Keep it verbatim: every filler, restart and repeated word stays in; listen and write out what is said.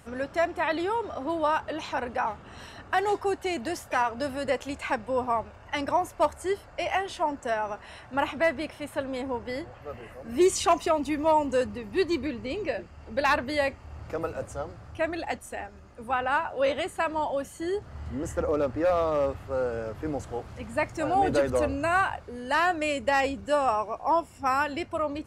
لو تيم تاع اليوم هو الحرقه. انو كوتي دو ستار دو فودات اللي تحبوهم، ان غران سبورتيف اي ان شانتور. مرحبا بك فيصل ميهوبي، فيس شامبيون دو موند دو بودي بيلدينغ بالعربيه كمال الاجسام. كمال الاجسام فوالا. وي ريسامون اوسي مستر اولمبيا في موسكو. اكزاكتومون. جبت لنا لا ميداي دور. انفان لي برومي